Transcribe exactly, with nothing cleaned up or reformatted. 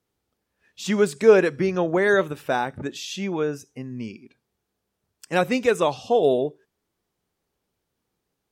She was good at being aware of the fact that she was in need. And I think as a whole,